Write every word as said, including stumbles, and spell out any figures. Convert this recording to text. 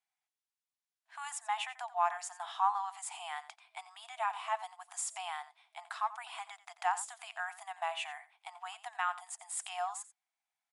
Who has measured the waters in the hollow of his hand, and meted out heaven with the span, and comprehended the dust of the earth in a measure, and weighed the mountains in scales?